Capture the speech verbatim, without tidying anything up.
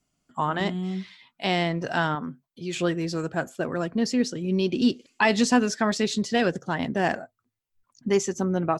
on it. Mm. And um, usually these are the pets that were like, no, seriously, you need to eat. I just had this conversation today with a client that they said something about